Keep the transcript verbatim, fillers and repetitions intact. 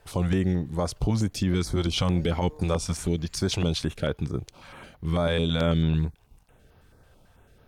von wegen was Positives würde ich schon behaupten, dass es so die Zwischenmenschlichkeiten sind. Weil ähm,